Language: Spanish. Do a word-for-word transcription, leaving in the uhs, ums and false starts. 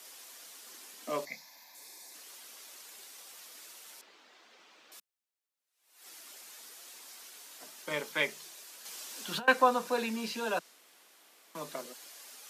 Ok. Perfecto. ¿Tú sabes cuándo fue el inicio de la... No, tal vez.